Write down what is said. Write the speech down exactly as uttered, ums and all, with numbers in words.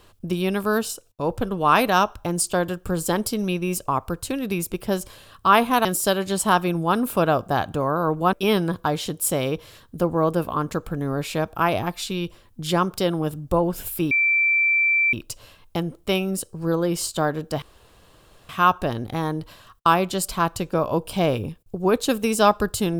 the universe opened wide up and started presenting me these opportunities, because I had, instead of just having one foot out that door, or one in, I should say, the world of entrepreneurship, I actually jumped in with both feet, and things really started to happen. And I just had to go, okay, which of these opportunities